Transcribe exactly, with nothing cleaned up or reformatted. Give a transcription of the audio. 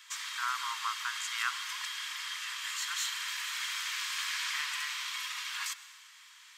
Kita mau makan siang. Yesus.